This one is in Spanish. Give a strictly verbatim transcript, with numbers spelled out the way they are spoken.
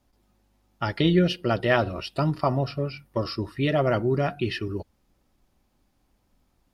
aquellos plateados tan famosos por su fiera bravura y su lujo.